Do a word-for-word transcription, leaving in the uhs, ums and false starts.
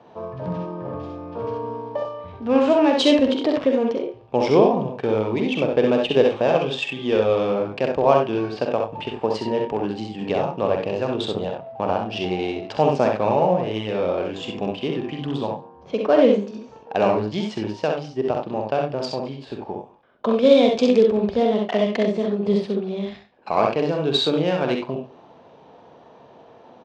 Bonjour Mathieu, peux-tu te présenter? Bonjour, donc euh, oui, je m'appelle Mathieu Delfrère, je suis euh, caporal de sapeur-pompier professionnel pour le S D I S du Gard, dans la caserne de Sommières. Voilà, j'ai trente-cinq ans et euh, je suis pompier depuis douze ans. C'est quoi le S D I S? Alors le S D I S, c'est le service départemental d'incendie et de secours. Combien y a-t-il de pompiers à la, à la caserne de Sommières? Alors la caserne de Sommières, elle est composée